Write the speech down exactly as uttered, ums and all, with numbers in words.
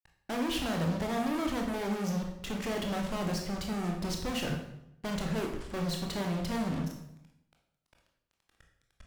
I wish, madam, that I may not have more reason to dread my father's continued displeasure, than to hope for his returning tenderness.